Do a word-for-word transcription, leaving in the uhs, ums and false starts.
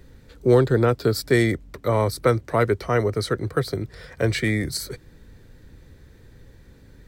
warned her not to stay, uh, spend private time with a certain person, and she's